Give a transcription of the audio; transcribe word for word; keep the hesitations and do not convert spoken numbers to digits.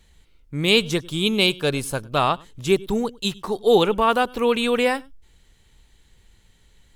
में जकीन नेईं करी सकदा जे तूं इक होर वादा त्रोड़ी ओड़ेआ ऐ।